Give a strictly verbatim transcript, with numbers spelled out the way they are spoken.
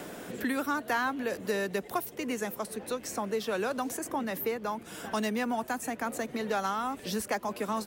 plus rentable de, de profiter des infrastructures qui sont déjà là. Donc, c'est ce qu'on a fait. Donc, on a mis un montant de cinquante-cinq mille dollars jusqu'à concurrence